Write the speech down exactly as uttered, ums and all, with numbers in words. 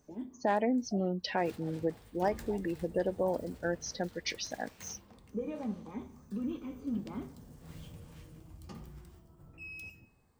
Saturn's moon Titan would likely be habitable in Earth's temperature sense. 내려갑니다. 문이 닫힙니다.